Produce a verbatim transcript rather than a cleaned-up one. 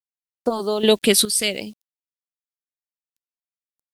todo lo que sucede.